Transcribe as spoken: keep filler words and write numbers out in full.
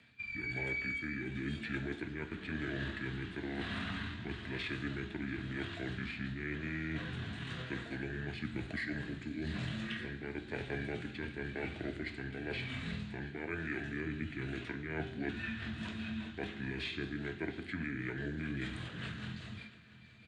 Gitu ya, dan diameternya kecil ya, diameter empat belas sentimeter ya. Lihat kondisinya ini tergolong masih bagus om, untuk om, tanpa retak, tanpa pecah, tanpa keropos dan telas, tanpa reng ya om ya. Ini diameternya buat empat belas sentimeter kecil ya, yang mungil ya.